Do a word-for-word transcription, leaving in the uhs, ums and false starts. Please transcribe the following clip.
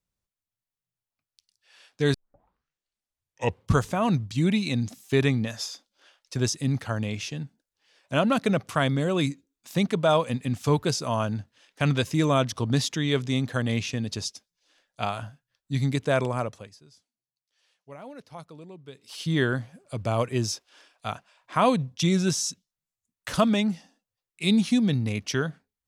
There's a profound beauty and fittingness to this incarnation. And I'm not going to primarily think about and, and focus on kind of the theological mystery of the incarnation. It just, uh, you can get that a lot of places. What I want to talk a little bit here about is uh, how Jesus coming in human nature